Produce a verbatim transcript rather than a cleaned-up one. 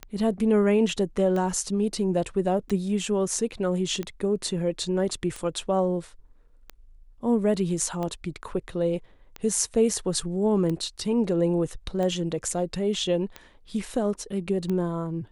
It had been arranged at their last meeting that without the usual signal he should go to her tonight before twelve. Already his heart beat quickly. His face was warm and tingling with pleasant excitation. He felt a good man.